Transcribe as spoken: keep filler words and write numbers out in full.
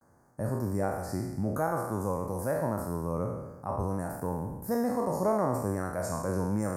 έχω τη διάθεση, μου κάνω αυτό το δώρο, το δέχομαι αυτό το δώρο από τον εαυτό μου. Δεν έχω το χρόνο όμως, παιδιά, να κάτσω να παίζω μία